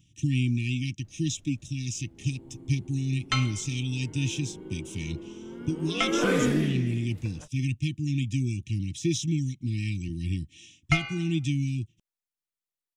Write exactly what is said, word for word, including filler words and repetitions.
cream. Now you got the crispy classic cut pepperoni, you know, satellite dishes. Big fan. But why choose one when you get both? They got a pepperoni duo coming up. See, this is more up my alley right here. Pepperoni duo.